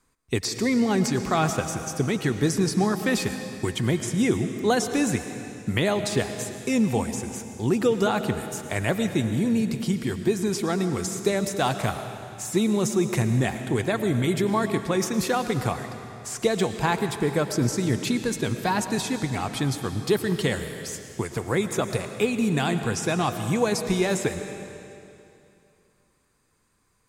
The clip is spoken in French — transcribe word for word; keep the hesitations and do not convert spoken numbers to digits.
It streamlines your processes to make your business more efficient, which makes you less busy. Mail checks, invoices, legal documents, and everything you need to keep your business running with Stamps dot com. Seamlessly connect with every major marketplace and shopping cart. Schedule package pickups and see your cheapest and fastest shipping options from different carriers, with rates up to eighty-nine percent off U S P S and